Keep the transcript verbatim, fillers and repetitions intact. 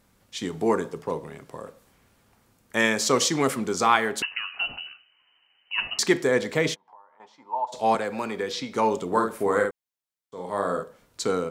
She aborted the program part. And so she went from desire to skip the education part, and she lost all that money that she goes to work for so hard to